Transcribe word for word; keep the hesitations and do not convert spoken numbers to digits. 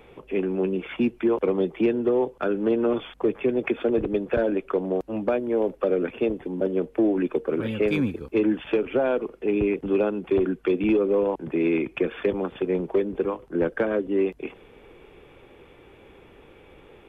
el municipio prometiendo al menos cuestiones que son elementales, como un baño para la gente, un baño público para la gente, químico. El cerrar eh, durante el periodo de que hacemos el encuentro la calle,